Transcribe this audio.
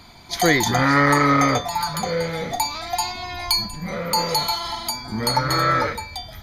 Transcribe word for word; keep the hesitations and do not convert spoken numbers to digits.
It's freezing.